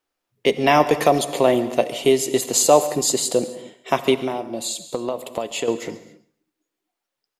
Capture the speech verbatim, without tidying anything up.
It now becomes plain that his is the self-consistent, happy madness beloved by children.